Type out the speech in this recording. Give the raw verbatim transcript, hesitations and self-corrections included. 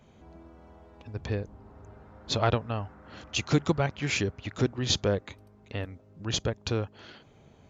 in the pit. So I don't know. But you could go back to your ship. You could respec and respec to